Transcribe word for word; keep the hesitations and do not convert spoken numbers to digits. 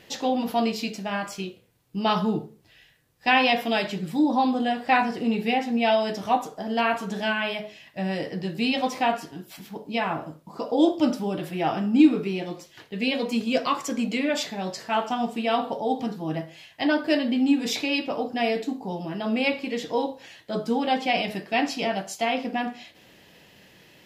komen van die situatie, maar hoe? Ga jij vanuit je gevoel handelen? Gaat het universum jou het rad laten draaien? Uh, de wereld gaat ja, geopend worden voor jou. Een nieuwe wereld. De wereld die hier achter die deur schuilt, gaat dan voor jou geopend worden. En dan kunnen die nieuwe schepen ook naar je toe komen. En dan merk je dus ook dat doordat jij in frequentie aan het stijgen bent,